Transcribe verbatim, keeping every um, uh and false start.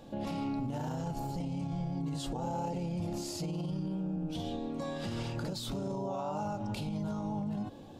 Nothing is what it seems, 'cause we're walking on